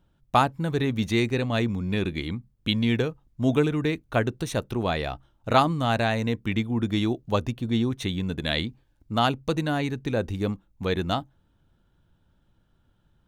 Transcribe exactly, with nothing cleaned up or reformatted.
പാറ്റ്ന വരെ വിജയകരമായി മുന്നേറുകയും പിന്നീട് മുഗളരുടെ കടുത്ത ശത്രുവായ റാംനാരായനെ പിടികൂടുകയോ വധിക്കുകയോ ചെയ്യുന്നതിനായി നാൽപ്പതിനായിരത്തിലധികം വരുന്ന